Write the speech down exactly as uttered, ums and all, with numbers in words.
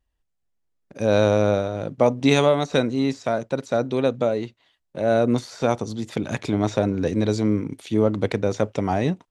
أه بقضيها بقى مثلا ايه ساعة تلات ساعات دولت بقى ايه. أه نص ساعة تظبيط في الأكل مثلا، لأن لازم في وجبة كده ثابتة معايا.